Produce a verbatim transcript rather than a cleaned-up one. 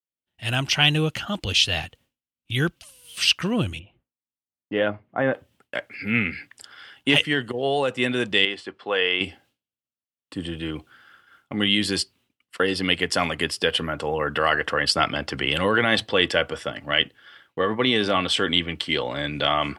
and I'm trying to accomplish that. You're screwing me. Yeah. I, I hmm. If I, your goal at the end of the day is to play, do do do. I'm going to use this phrase and make it sound like it's detrimental or derogatory. It's not meant to be. An organized play type of thing, right? Where everybody is on a certain even keel. And um,